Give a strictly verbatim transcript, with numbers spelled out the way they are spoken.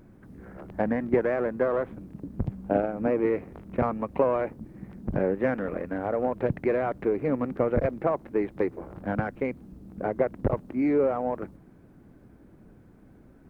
and then get Allen Dulles and uh, maybe John McCloy uh, generally. Now, I don't want that to get out to a human because I haven't talked to these people, and I can't. I got to talk to you. I want to